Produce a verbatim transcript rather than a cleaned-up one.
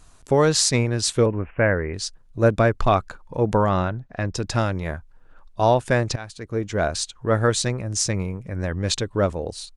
Forest scene is filled with fairies, led by Puck, Oberon, and Titania, all fantastically dressed, rehearsing and singing in their mystic revels.